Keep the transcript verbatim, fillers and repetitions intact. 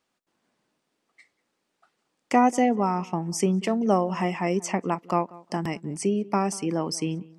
家姐話紅線中路係喺赤鱲角但係唔知巴士路線